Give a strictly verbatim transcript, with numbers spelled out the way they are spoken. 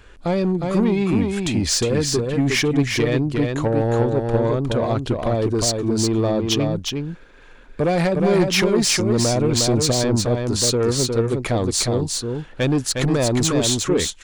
I am I grieved, grieved, he said, he said that you should that you again be called upon to occupy this gloomy lodging. lodging. But I had, but no, I had choice no choice in the matter, in the matter since, since I am but the servant, servant of the council, of the council and its and commands, its commands were strict.